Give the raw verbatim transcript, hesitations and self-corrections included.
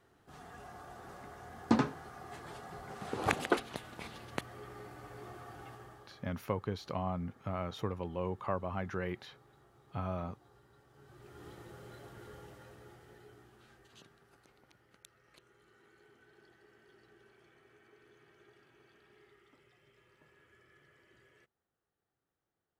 And focused on uh, sort of a low carbohydrate uh,